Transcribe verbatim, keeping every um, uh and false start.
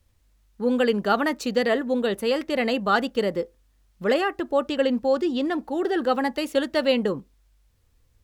உங்களின் கவனச்சிதறல் உங்கள் செயல்திறனை பாதிக்கிறது. விளையாட்டுப் போட்டிகளின் போது இன்னும் கூடுதல் கவனத்தை செலுத்த வேண்டும்.